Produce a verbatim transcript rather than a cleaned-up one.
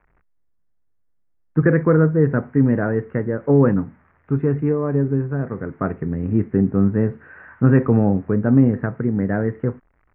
¿Tú qué recuerdas de esa primera vez que hayas, o bueno, tú sí has ido varias veces a Rock al Parque, me dijiste, entonces, no sé, como cuéntame esa primera vez que